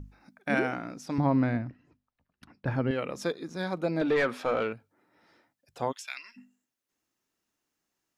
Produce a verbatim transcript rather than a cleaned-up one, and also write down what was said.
Mm. Eh, som har med det här att göra. Så, så jag hade en elev för ett tag sedan.